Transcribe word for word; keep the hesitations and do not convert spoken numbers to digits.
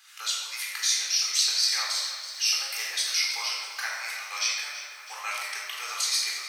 Les modificacions substancials són aquelles que suposen un canvi en la lògica o en l'arquitectura del sistema.